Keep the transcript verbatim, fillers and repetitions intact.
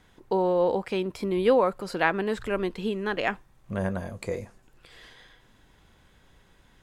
och åka in till New York och sådär. Men nu skulle de inte hinna det. Nej, nej, okej. Okay.